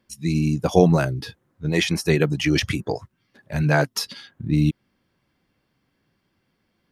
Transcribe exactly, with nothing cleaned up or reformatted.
the the homeland, the nation state of the Jewish people, and that the